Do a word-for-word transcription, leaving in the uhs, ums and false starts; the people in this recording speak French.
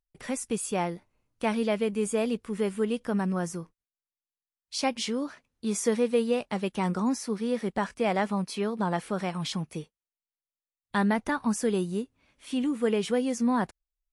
Très spécial, car il avait des ailes et pouvait voler comme un oiseau. Chaque jour, il se réveillait avec un grand sourire et partait à l'aventure dans la forêt enchantée. Un matin ensoleillé, Filou volait joyeusement à